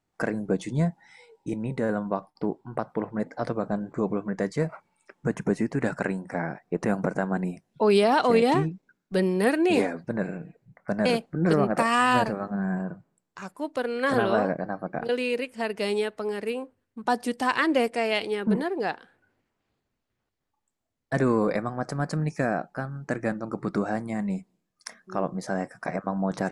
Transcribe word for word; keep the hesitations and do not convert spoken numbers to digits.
kering bajunya, ini dalam waktu empat puluh menit atau bahkan dua puluh menit aja baju-baju itu udah kering, Kak. Itu yang pertama nih. Oh ya, oh ya, Jadi, bener nih. iya bener, bener, Eh, bener banget, Kak. bentar. Bener banget. Aku pernah Kenapa, loh Kak? Kenapa, Kak? ngelirik harganya pengering empat jutaan deh kayaknya. Hmm. Bener nggak? Aduh, emang macam-macam nih, Kak. Kan tergantung kebutuhannya nih. Kalau misalnya Kakak emang mau cari